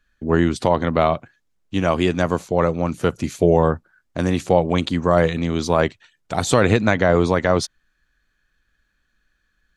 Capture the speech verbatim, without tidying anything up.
where he was talking about, you know, he had never fought at one fifty-four, and then he fought Winky Wright, and he was like, I started hitting that guy. It was like I was